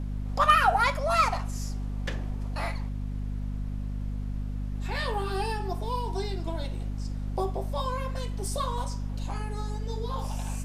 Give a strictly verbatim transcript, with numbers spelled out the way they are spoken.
But I like lettuce. Here I am with all the ingredients. But before I make the sauce, turn on the water.